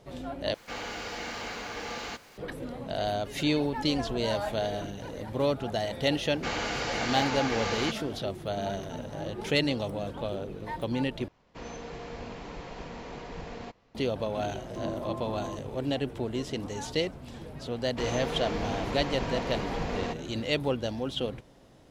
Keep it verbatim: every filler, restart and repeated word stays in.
A few things we have uh, brought to their attention. Among them were the issues of uh, training of our co community, of our uh, of our ordinary police in the state, so that they have some uh, gadget that can uh, enable them also to